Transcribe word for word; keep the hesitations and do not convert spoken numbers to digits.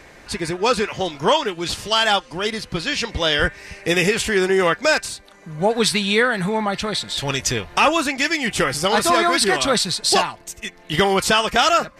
Because it wasn't homegrown, it was flat-out greatest position player in the history of the New York Mets. What was the year, and who are my choices? twenty-two. I wasn't giving you choices. I, want I to thought see we always get choices. Sal. Well, you going with Sal Licata? Yep.